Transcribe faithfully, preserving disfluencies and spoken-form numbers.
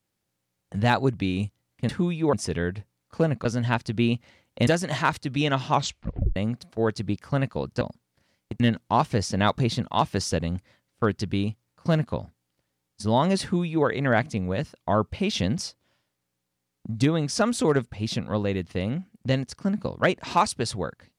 And that would be who you are considered clinical. It doesn't have to be, it doesn't have to be in a hospital thing for it to be clinical. In an office, an outpatient office setting, for it to be clinical. As long as who you are interacting with are patients doing some sort of patient-related thing, then it's clinical, right? Hospice work